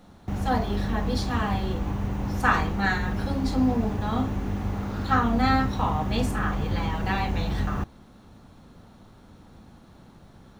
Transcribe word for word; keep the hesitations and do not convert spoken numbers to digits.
สวัสดีค่ะพี่ชัยสายมาครึ่งชั่วโมงเนาะคราวหน้าขอไม่สายแล้วได้ไหมคะ